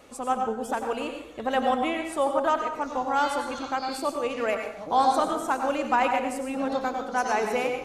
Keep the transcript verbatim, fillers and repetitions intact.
অঞ্চলত বহু ছাগলী এফালে মন্দিৰ চৌহদত এখন পহৰা চকী থকাৰ পিছতো এইদৰে অঞ্চলটোত ছাগলী বাইক আদি চুৰি হৈ থকা ঘটনাত ৰাইজে